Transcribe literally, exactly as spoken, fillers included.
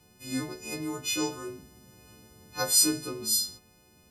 You and your children have symptoms